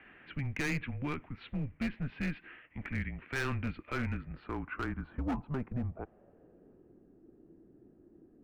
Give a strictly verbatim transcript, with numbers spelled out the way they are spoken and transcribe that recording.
to engage and work with small businesses, including founders, owners and sole traders who want to make an impact.